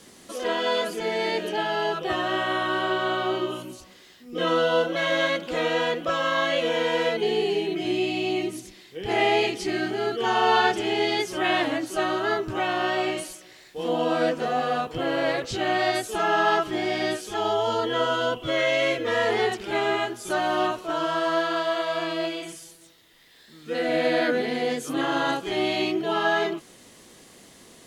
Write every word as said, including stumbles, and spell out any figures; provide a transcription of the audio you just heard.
As it abounds, no man can by any means pay to God his ransom price. For the purchase of his soul no payment can suffice. There is nothing one